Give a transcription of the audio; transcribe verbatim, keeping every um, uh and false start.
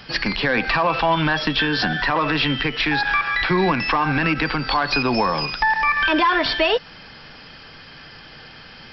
can carry telephone messages and television pictures to and from many different parts of the world. And outer space?